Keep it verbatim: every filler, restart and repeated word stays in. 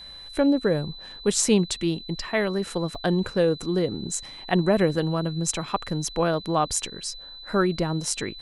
From the room, which seemed to be entirely full of unclothed limbs, and redder than one of Mister Hopkins's boiled lobsters, hurried down the street